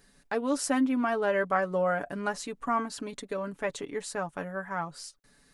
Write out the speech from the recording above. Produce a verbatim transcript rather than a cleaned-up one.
I will send you my letter by Laura unless you promise me to go and fetch it yourself at her house.